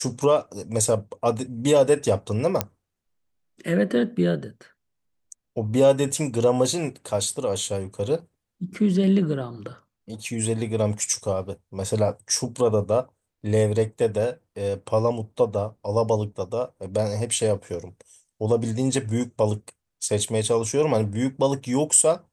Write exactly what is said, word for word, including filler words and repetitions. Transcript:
çupra mesela ade- bir adet yaptın değil mi? Evet evet, bir adet. O bir adetin gramajı kaçtır aşağı yukarı? iki yüz elli gramdı. iki yüz elli gram küçük abi. Mesela çuprada da, levrekte de, e, palamutta da, alabalıkta da e, ben hep şey yapıyorum. Olabildiğince büyük balık seçmeye çalışıyorum. Hani büyük balık yoksa